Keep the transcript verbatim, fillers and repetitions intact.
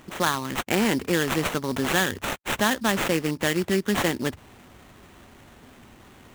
flowers, and irresistible desserts. Start by saving thirty-three percent with